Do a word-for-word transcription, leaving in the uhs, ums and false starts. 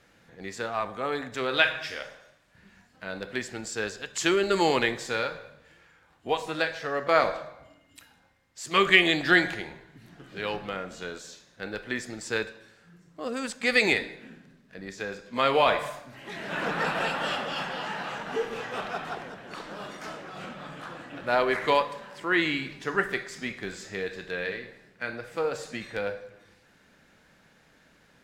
And he said, I'm going to a lecture. And the policeman says, at two in the morning, sir, what's the lecture about? Smoking and drinking, the old man says. And the policeman said, well, who's giving it? And he says, my wife. Now, we've got three terrific speakers here today, and the first speaker